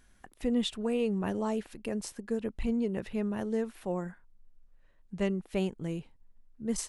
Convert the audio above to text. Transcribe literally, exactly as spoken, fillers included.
I'd finished weighing my life against the good opinion of him I live for. Then faintly, Miss